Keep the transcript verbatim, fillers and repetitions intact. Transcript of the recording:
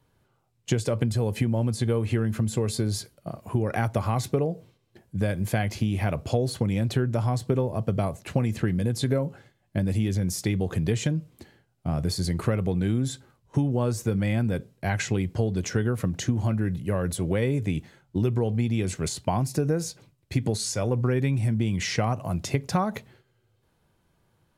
Just up until a few moments ago, hearing from sources uh, who are at the hospital that, in fact, he had a pulse when he entered the hospital up about twenty-three minutes ago, and that he is in stable condition. Uh, this is incredible news. Who was the man that actually pulled the trigger from two hundred yards away? The liberal media's response to this, people celebrating him being shot on TikTok.